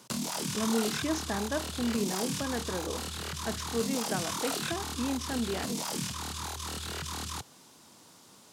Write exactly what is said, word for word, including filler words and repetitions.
La munició estàndard combina un penetrador, explosius d'alt efecte i incendiaris.